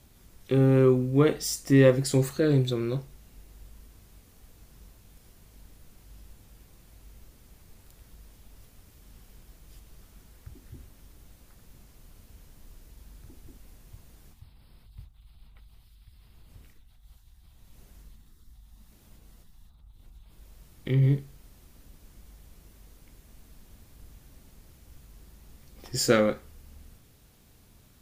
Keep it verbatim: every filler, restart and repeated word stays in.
Euh, ouais, c'était avec son frère, il me semble, non? Mhm. C'est ça, ouais.